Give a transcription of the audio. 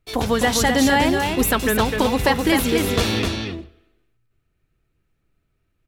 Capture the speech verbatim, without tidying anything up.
Pour vos achats de Noël ou simplement pour vous faire plaisir.